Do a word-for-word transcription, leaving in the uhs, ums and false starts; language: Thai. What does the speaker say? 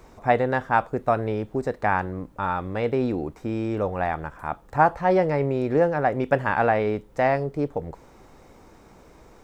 อภัยด้วยนะครับคือตอนนี้ผู้จัดการอ่าไม่ได้อยู่ที่โรงแรมนะครับถ้าถ้ายังไงมีเรื่องอะไรมีปัญหาอะไรแจ้งที่ผม